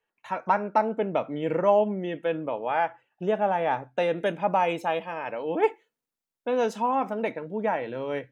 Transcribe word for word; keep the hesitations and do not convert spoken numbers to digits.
ทะตั้งตั้งเป็นแบบมีร่มมีเป็นแบบว่าเรียกอะไรอะเต็นท์เป็นผ้าใบชายหาดอะอุ๊ยน่าจะชอบทั้งเด็กทั้งผู้ใหญ่เลย